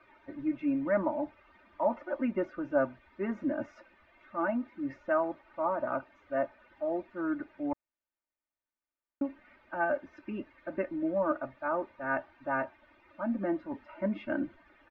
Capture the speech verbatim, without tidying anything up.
Eugene Rimmel. Ultimately, this was a business trying to sell products that altered or uh, speak a bit more about that, that fundamental tension